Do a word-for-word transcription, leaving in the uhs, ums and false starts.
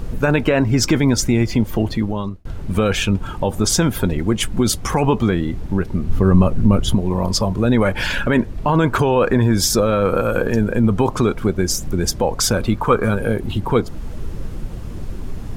Then again, he's giving us the eighteen forty-one version of the symphony, which was probably written for a much, much smaller ensemble anyway. I mean, Harnoncourt, in his uh, in, in the booklet with this with this box set, he quote uh, he quotes